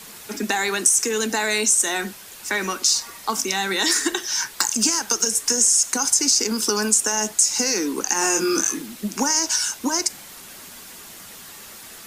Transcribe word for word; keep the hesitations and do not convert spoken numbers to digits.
up in Bury, went to school in Bury, so very much of the area. Yeah, but there's the Scottish influence there too. Um, where, where